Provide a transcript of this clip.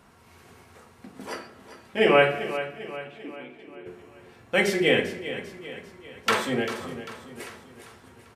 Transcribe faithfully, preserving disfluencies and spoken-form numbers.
Anyway, anyway, anyway, anyway, anyway. Thanks again. Thanks again. Thanks again. We'll see you next time.